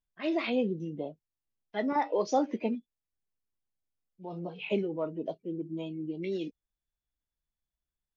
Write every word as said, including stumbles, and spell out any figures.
عايزه حاجه جديده. فانا وصلت كمان. والله حلو برضو الاكل اللبناني جميل.